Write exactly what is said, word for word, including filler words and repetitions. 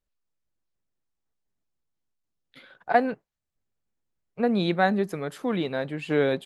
哎，那那你一般就怎么处理呢？就是